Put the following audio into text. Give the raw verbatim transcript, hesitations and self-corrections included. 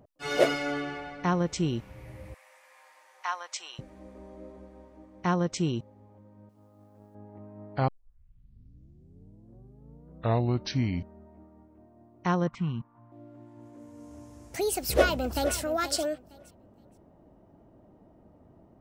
Ality. Ality. Ality. Ality. Ality. Please subscribe and thanks for watching.